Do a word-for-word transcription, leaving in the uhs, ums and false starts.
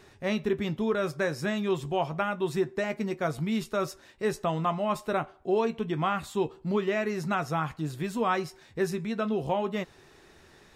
Entre pinturas, desenhos, bordados e técnicas mistas estão na mostra oito de março, Mulheres nas Artes Visuais, exibida no hall de